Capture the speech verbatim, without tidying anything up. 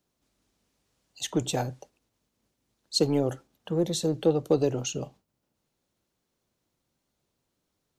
Escuchad. Señor, tú eres el Todopoderoso.